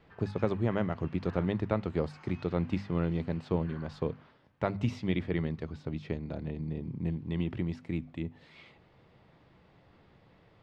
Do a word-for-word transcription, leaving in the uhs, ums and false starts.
questo caso qui a me mi ha colpito talmente tanto che ho scritto tantissimo nelle mie canzoni, ho messo tantissimi riferimenti a questa vicenda nei, nei, nei, nei miei primi scritti.